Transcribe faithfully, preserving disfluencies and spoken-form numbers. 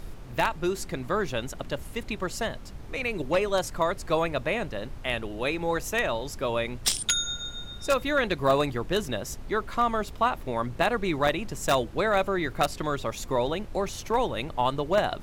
That boosts conversions up to fifty percent, meaning way less carts going abandoned and way more sales going. So if you're into growing your business, your commerce platform better be ready to sell wherever your customers are scrolling or strolling on the web.